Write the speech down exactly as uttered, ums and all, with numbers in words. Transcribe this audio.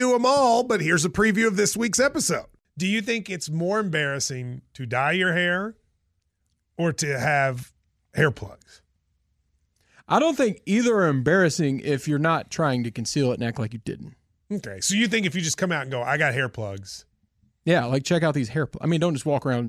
do them all, but here's a preview of this week's episode. Do you think it's more embarrassing to dye your hair or to have hair plugs? I don't think either are embarrassing if you're not trying to conceal it and act like you didn't. Okay, so you think if you just come out and go, I got hair plugs. Yeah, like check out these hair plugs. I mean, don't just walk around